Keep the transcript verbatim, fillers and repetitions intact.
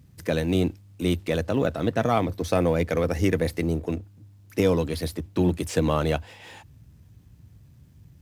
pitkälle niin liikkeelle, että luetaan mitä Raamattu sanoo, eikä ruveta hirveästi niin kuin teologisesti tulkitsemaan ja